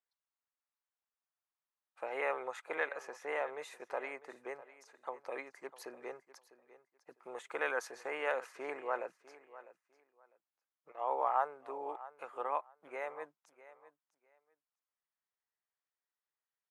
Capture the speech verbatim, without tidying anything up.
فهي المشكلة الأساسية مش في طريقة البنت أو طريقة لبس البنت، المشكلة الأساسية في الولد، إن هو عنده إغراء جامد